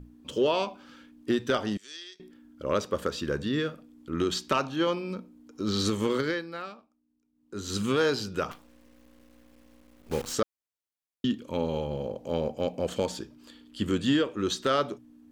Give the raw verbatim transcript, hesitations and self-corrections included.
trois est arrivé, alors là c'est pas facile à dire, le Stadion Crvena Zvezda. Bon, ça en, en, en, en français, qui veut dire le stade